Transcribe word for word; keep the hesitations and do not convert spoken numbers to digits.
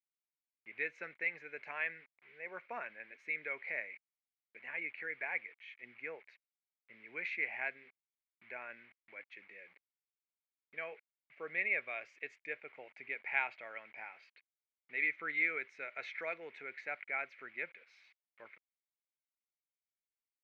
You did some things at the time, they were fun and it seemed okay, but now you carry baggage and guilt, and you wish you hadn't done what you did. You know, for many of us, it's difficult to get past our own past. Maybe for you, it's a, a struggle to accept God's forgiveness. Or